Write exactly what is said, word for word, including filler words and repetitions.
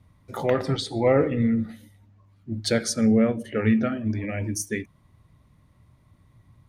The headquarters were in Jacksonville, Florida in the United States.